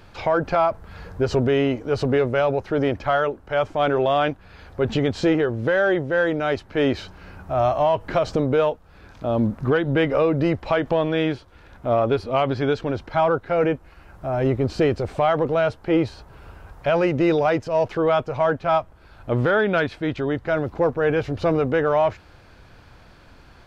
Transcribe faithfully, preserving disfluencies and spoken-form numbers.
Hardtop. This will be this will be available through the entire Pathfinder line, but you can see here, very very nice piece, uh, all custom built. Um, great big O D pipe on these. Uh, this obviously this one is powder coated. Uh, you can see it's a fiberglass piece. L E D lights all throughout the hardtop. A very nice feature. We've kind of incorporated this from some of the bigger off.